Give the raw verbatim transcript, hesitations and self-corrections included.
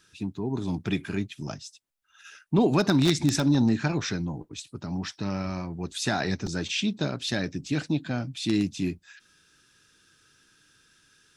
каким-то образом прикрыть власть. Ну, в этом есть, несомненно, и хорошая новость, потому что вот вся эта защита, вся эта техника, все эти